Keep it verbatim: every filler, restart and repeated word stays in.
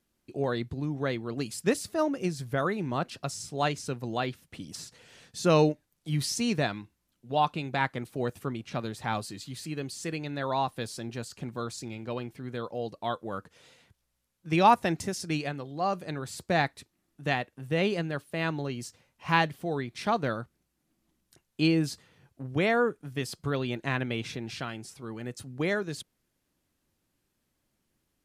or a Blu-ray release. This film is very much a slice of life piece. So you see them walking back and forth from each other's houses. You see them sitting in their office and just conversing and going through their old artwork. The authenticity and the love and respect that they and their families had for each other is where this brilliant animation shines through, and it's where this